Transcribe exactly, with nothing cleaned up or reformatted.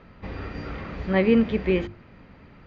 новинки песен